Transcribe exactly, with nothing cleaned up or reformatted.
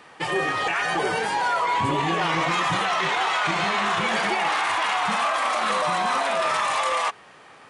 Backwards.